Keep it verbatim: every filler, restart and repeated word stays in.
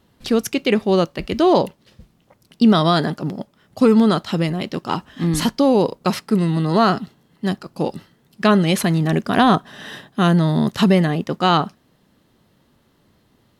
気をつけてる方だったけど、今はなんかもうこういうものは食べないとか、うん、砂糖が含むものはなんかこうがんの餌になるからあの食べないとか、